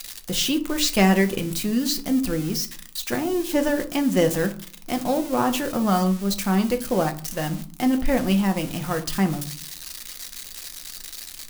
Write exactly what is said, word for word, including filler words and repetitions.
The sheep were scattered in twos and threes, straying hither and thither, and old Roger alone was trying to collect them and apparently having a hard time of it.